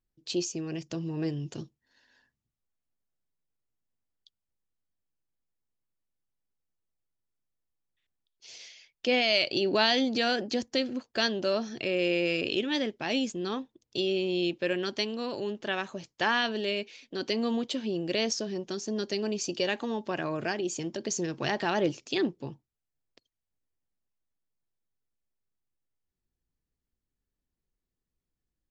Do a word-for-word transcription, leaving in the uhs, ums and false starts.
muchísimo en estos momentos. Que igual yo, yo estoy buscando eh, irme del país, ¿no? Y, pero no tengo un trabajo estable, no tengo muchos ingresos, entonces no tengo ni siquiera como para ahorrar y siento que se me puede acabar el tiempo.